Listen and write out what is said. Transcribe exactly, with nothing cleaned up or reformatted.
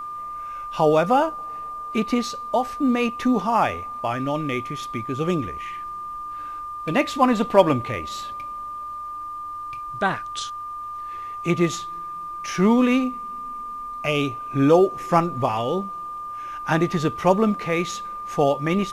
However, it is often made too high by non-native speakers of English. The next one is a problem case. Bat. It is truly a low front vowel, and it is a problem case for many